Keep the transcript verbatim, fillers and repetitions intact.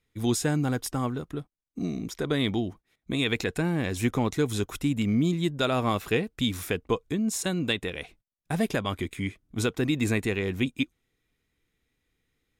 Vos scènes dans la petite enveloppe, là, hum, c'était bien beau. Mais avec le temps, ce vieux compte-là vous a coûté des milliers de dollars en frais, puis vous ne faites pas une scène d'intérêt. Avec la banque Q, vous obtenez des intérêts élevés et